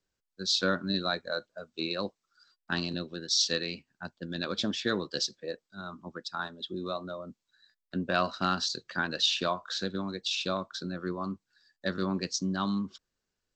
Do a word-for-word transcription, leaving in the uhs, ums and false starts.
there's certainly like a, a veil hanging over the city at the minute, which I'm sure will dissipate um, over time, as we well know. In, in Belfast, it kind of shocks. Everyone gets shocks, and everyone everyone gets numb